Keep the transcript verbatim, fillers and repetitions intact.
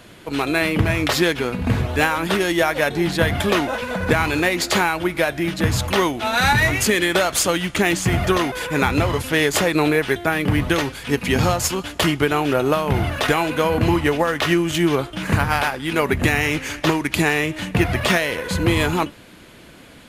My name ain't Jigga. Down here y'all got D J Clue. Down in H-Town we got D J Screw. I'm tinted up so you can't see through. And I know the feds hating on everything we do. If you hustle, keep it on the low. Don't go move your work, use you a haha. You know the game, move the cane, get the cash. Me and Hump